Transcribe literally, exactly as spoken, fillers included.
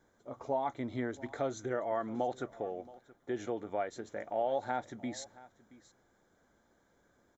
a clock in here is because there are multiple digital devices. They all have to be